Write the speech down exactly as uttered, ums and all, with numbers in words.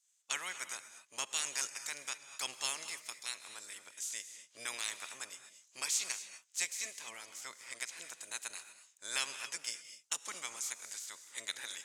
ꯑꯔꯣꯏꯕꯗ ꯃꯄꯥꯡꯒꯜ ꯑꯀꯟꯕ ꯀꯝꯄꯥꯎꯟꯒꯤ ꯐꯛꯂꯥꯡ ꯑꯃ ꯂꯩꯕ ꯑꯁꯤ ꯅꯨꯡꯉꯥꯏꯕ ꯑꯃꯅꯤ ꯃꯁꯤꯅ ꯆꯦꯛꯁꯤꯟ ꯊꯧꯔꯥꯡꯁꯨ ꯍꯦꯟꯒꯠꯍꯟꯕꯇ ꯅꯠꯇꯅ ꯂꯝ ꯑꯗꯨꯒꯤ ꯑꯄꯨꯟꯕ ꯃꯁꯛ ꯑꯗꯨꯁꯨ ꯍꯦꯟꯒꯠꯍꯜꯂꯤ